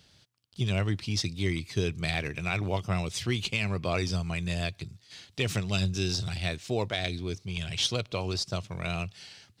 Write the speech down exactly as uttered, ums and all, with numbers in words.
you know, every piece of gear you could mattered. And I'd walk around with three camera bodies on my neck and different lenses. And I had four bags with me and I schlepped all this stuff around.